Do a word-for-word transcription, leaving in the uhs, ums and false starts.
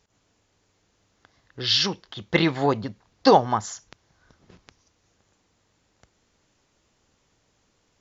Жуткий приводит томас